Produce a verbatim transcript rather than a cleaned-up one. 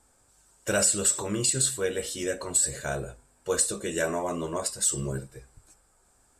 Tras los comicios fue elegida concejala, puesto que ya no abandonó hasta su muerte.